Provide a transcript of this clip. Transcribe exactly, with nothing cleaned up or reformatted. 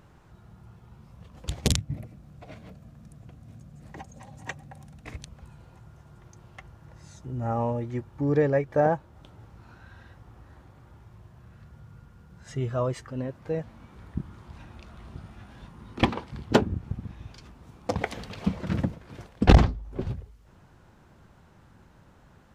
So now you put it like that. See how it's connected?